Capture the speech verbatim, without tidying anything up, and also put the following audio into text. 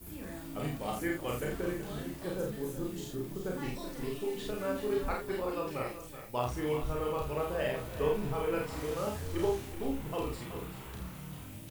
আমি বাসের কন্ডাক্টরের দক্ষতাকে প্রশংসা না করে থাকতে পারলাম না। বাসে ওঠানামা করাটা একদম ঝামেলা ছিল না এবং খুব ভালো ছিল।